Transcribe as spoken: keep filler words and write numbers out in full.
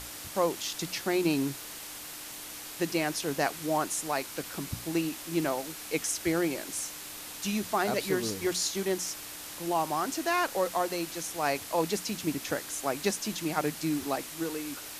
approach to training the dancer that wants like the complete, you know, experience. Do you find Absolutely. that your your students glom onto that, or are they just like, oh, just teach me the tricks, like just teach me how to do like really